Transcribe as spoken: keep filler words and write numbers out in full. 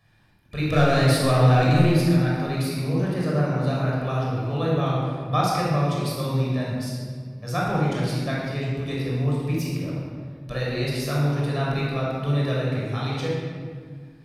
Pripravené sú ale aj ihriska, na ktorých si môžete zadarmo zahrať plážový volejbal, basketbal či stolný tenis. Za požičať si taktiež budete môcť bicykel. Previesť sa môžete napríklad do nedalekej Haliče,